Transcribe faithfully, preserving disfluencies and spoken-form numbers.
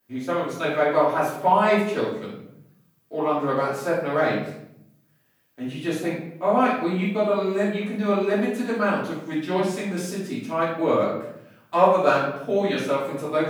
who some of us know very well, has five children, all under about seven or eight. And you just think, all right, well, you've got a lim- you can do a limited amount of rejoicing the city type work, other than pour yourself into those